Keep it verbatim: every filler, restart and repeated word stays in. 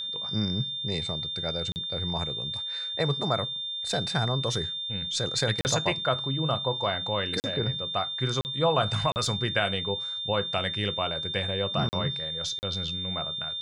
Mm, niin, se on totta kai täysin, täysin mahdotonta. Ei, mutta numerot, sen, sehän on tosi mm. sel, selkeä jos tapa. Jos sä tikkaat, kun juna koko ajan koillisee, kyllä, kyllä. niin tota, kyllä sun, jollain tavalla sun pitää niinku voittaa ne kilpailijat ja tehdä jotain mm. oikein, jos, jos ne sun numerot näyttää